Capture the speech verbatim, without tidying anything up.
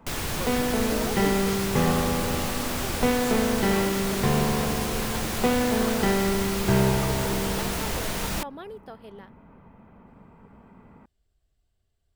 ପ୍ରମାଣିତ ହେଲା।